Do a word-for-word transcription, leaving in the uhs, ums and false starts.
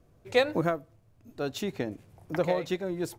Chicken? We have the chicken. The okay. whole chicken, you just